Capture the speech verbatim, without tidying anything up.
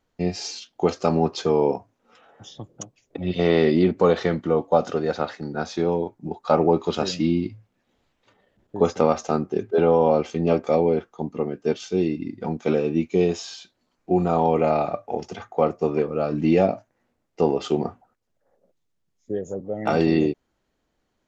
es, cuesta mucho eh, ir, por ejemplo, cuatro días al gimnasio, buscar huecos Sí, así, sí, cuesta sí. bastante, pero al fin y al cabo es comprometerse y aunque le dediques una hora o tres cuartos de hora al día, todo suma. Sí, exactamente. Hay,